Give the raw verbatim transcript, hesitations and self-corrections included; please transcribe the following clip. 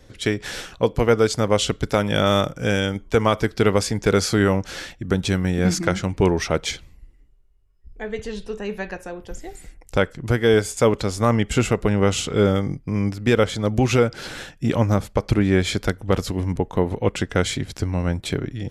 Szybciej odpowiadać na wasze pytania, y, tematy, które was interesują i będziemy je z Kasią poruszać. A wiecie, że tutaj Vega cały czas jest? Tak, Vega jest cały czas z nami, przyszła, ponieważ y, zbiera się na burzę i ona wpatruje się tak bardzo głęboko w oczy Kasi w tym momencie i